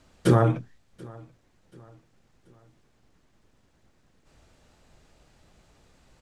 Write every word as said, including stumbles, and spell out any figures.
معلم.